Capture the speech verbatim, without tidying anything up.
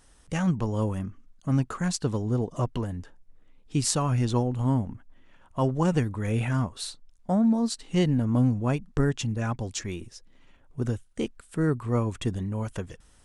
Down below him, on the crest of a little upland, he saw his old home, a weather-gray house, almost hidden among white birch and apple trees, with a thick fir grove to the north of it.